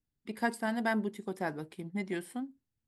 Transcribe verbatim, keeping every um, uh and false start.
Birkaç tane ben butik otel bakayım. Ne diyorsun?